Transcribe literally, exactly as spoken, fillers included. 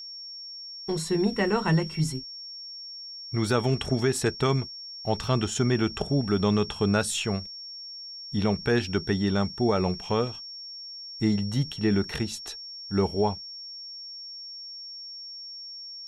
On se mit alors à l'accuser. Nous avons trouvé cet homme en train de semer le trouble dans notre nation. Il empêche de payer l'impôt à l'empereur et il dit qu'il est le Christ, le roi.